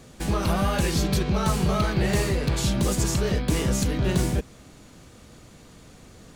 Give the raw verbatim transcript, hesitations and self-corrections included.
My heart and she took my money. She must have slipped me a sleeping.